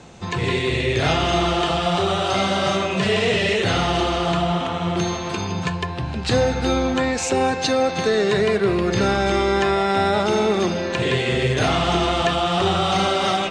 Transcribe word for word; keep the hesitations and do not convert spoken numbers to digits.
जग में साचो तेरो नाम